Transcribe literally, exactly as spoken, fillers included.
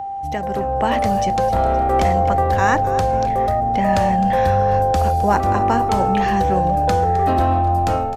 sudah berubah dan dan pekat dan apa baunya harum.